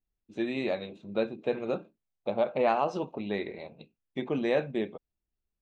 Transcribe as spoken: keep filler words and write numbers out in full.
دي يعني في بداية الترم ده. تمام، هي على حسب الكلية يعني. في كليات بيبقى